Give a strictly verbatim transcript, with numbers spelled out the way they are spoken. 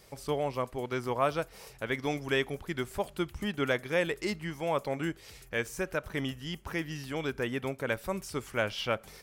orange hein, pour des orages, avec donc, vous l'avez compris, de fortes pluies, de la grêle et du vent attendus euh, cet après-midi. Prévision détaillée donc à la fin de ce flash.